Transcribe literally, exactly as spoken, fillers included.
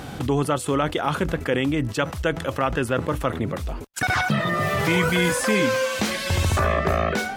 दो हज़ार सोलह के आखिर तक करेंगे, जब तक अफरात ज़र पर फर्क नहीं पड़ता। B B C